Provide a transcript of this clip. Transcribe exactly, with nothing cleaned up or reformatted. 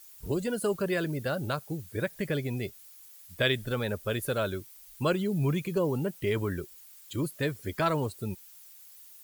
భోజన సౌకర్యాల మీద నాకు విరక్తి కలిగింది. దరిద్రమైన పరిసరాలు మరియు మురికిగా ఉన్న టేబుళ్లు చూస్తే వికారం వస్తుంది.